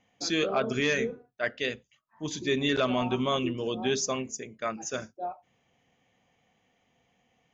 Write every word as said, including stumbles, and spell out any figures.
Monsieur Adrien Taquet, pour soutenir l'amendement numéro deux cent cinquante-cinq.